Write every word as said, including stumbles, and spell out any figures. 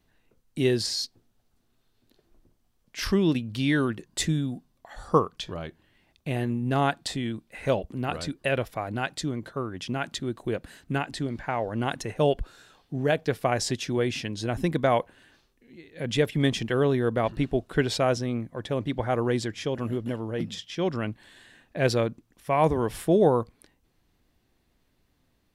is truly geared to hurt. Right. And not to help, not right. to edify, not to encourage, not to equip, not to empower, not to help rectify situations. And I think about, uh, Jeff, you mentioned earlier about people criticizing or telling people how to raise their children who have never raised children. As a father of four,